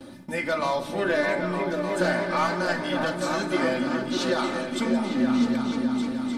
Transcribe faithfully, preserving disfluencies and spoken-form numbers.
那个老夫人在阿难尼的指点下终于